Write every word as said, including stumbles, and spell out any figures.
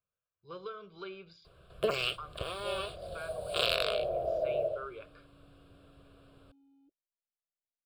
Lalonde leaves on Florence family in Saint Brieuc.